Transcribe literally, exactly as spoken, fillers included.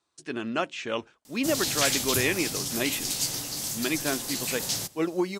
In a nutshell, we never tried to go to any of those nations. Many times people say, well, were you